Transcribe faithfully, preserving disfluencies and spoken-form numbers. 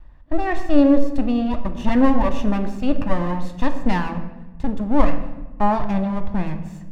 and there seems to be a general rush among seed growers just now to dwarf all annual plants.